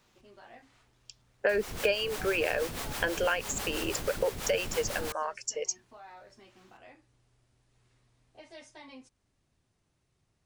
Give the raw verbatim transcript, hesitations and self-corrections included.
Both Gamebryo and Lightspeed were updated and marketed. Four hours making butter. If they're spending